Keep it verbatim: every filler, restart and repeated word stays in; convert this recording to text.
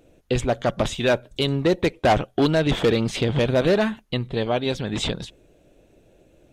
es la capacidad en detectar una diferencia verdadera entre varias mediciones.